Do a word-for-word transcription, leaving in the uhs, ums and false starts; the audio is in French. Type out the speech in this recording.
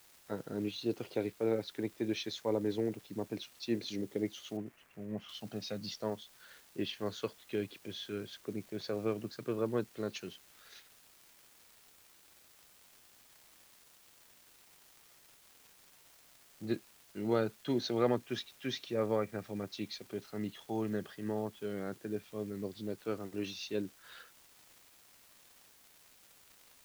un un utilisateur qui arrive pas à se connecter de chez soi à la maison, donc il m'appelle sur Teams, je me connecte sur son sur son sur son P C à distance et je fais en sorte que qu'il peut se se connecter au serveur, donc ça peut vraiment être plein de choses. De Ouais, tout, c'est vraiment tout ce qui tout ce qui a à voir avec l'informatique. Ça peut être un micro, une imprimante, heu, un téléphone, un ordinateur, un logiciel.